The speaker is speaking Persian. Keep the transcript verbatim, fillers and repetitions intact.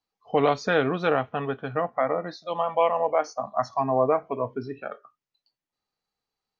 خلاصه روز رفتن به تهران فرا رسید و من بارمو بستم. از خانواده‌ام خداحافظی کردم.